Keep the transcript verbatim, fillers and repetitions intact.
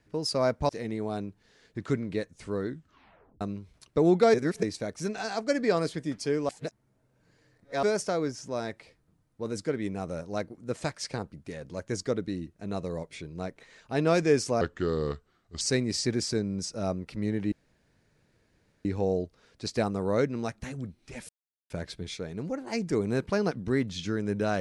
So I apologize to anyone who couldn't get through. Um, but we'll go through these factors. And I've got to be honest with you too. Like, at first I was like, well, there's got to be another, like the facts can't be dead. Like there's got to be another option. Like I know there's like, like uh, a senior citizens um, community hall just down the road. And I'm like, they would definitely fax machine. And what are they doing? They're playing like bridge during the day.